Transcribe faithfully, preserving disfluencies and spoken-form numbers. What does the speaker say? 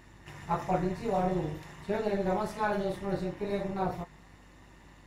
అప్పటి నుంచి వాడు చేయగలిగిన నమస్కారం చేసుకునే శక్తి లేకుండా